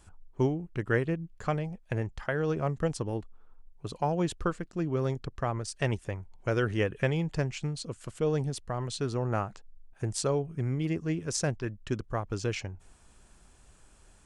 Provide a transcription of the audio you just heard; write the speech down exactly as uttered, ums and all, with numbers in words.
who, degraded, cunning, and entirely unprincipled, was always perfectly willing to promise anything, whether he had any intentions of fulfilling his promises or not, and so immediately assented to the proposition.